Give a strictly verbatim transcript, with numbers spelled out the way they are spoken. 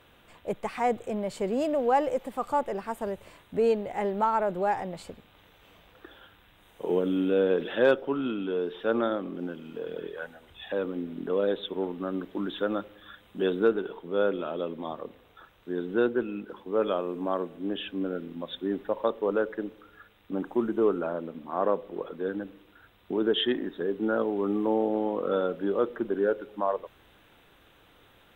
اتحاد الناشرين والاتفاقات اللي حصلت بين المعرض والناشرين؟ والحقيقه كل سنه من يعني الحقيقه من دواعي سرورنا ان كل سنه بيزداد الاقبال على المعرض، بيزداد الاقبال على المعرض مش من المصريين فقط ولكن من كل دول العالم، عرب واجانب، وده شيء يسعدنا وانه بيؤكد رياده معرض